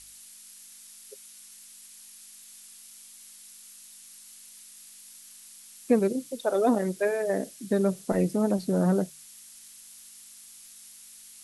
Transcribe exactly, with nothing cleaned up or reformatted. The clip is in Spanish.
Siento que escuchar a la gente de, de los países o las ciudades a las